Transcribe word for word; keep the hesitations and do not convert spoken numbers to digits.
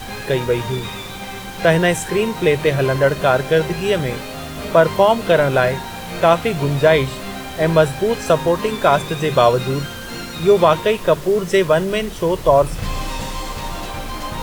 कई वई हुई त हिन स्क्रीन प्ले ते हलंदड़ कारकर्दगीअ में परफॉर्म करण लाइ काफ़ी गुंजाइश ऐं मज़बूत सपोर्टिंग कास्ट जे बावजूदु इहो वाक़ई कपूर जे वन मैन शो तौरु